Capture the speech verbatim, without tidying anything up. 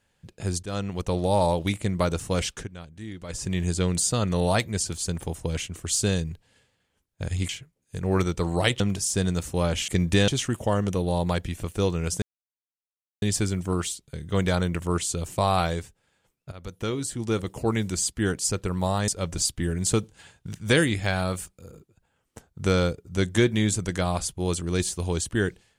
has done what the law, weakened by the flesh, could not do by sending his own son, the likeness of sinful flesh, and for sin, uh, he, in order that the righteous sin in the flesh, condemned requirement of the law might be fulfilled in us. Then he says in verse, uh, going down into verse uh, five, uh, but those who live according to the Spirit set their minds of the Spirit. And so there you have uh, the the good news of the gospel as it relates to the Holy Spirit.